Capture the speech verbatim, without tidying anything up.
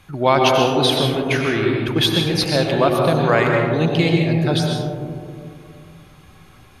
It watched all this from the tree, twisting its head left and right, blinking and testing.